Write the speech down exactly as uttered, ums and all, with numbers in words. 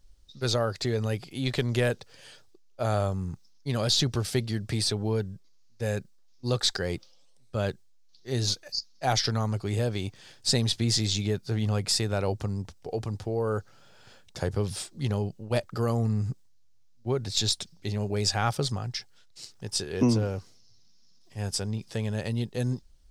bizarre too. And like you can get, um, you know, a super figured piece of wood that looks great, but is astronomically heavy. Same species, you get, you know, like say that open, open pore type of, you know, wet grown wood. It's just, you know, weighs half as much. It's, it's mm. a, yeah, it's a neat thing. And, and you, and